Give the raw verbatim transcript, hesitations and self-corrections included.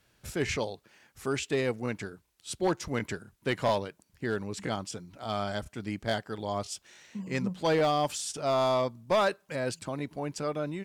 Official first day of winter, sports winter, they call it here in Wisconsin, uh, after the Packer loss mm-hmm. in the playoffs. Uh, but as Tony points out on YouTube,